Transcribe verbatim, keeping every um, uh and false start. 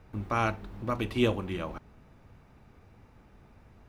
คุณป้าคุณป้าไปเที่ยวคนเดียวครับ